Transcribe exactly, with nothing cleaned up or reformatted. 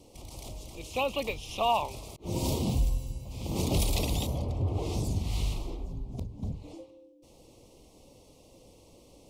It sounds like a song.